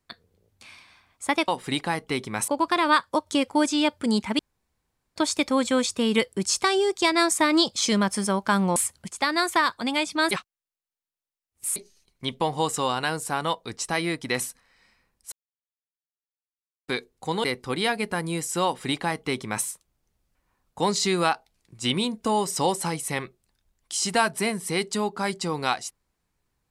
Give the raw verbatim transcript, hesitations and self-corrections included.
さて、振り返っていきます。ここからは OK コージーアップに旅として登場している内田裕樹アナウンサーに週末増刊号。内田アナウンサー、お願いします。日本放送アナウンサーの内田裕樹です。こので取り上げたニュースを振り返っていきます。今週は自民党総裁選、岸田前政調会長が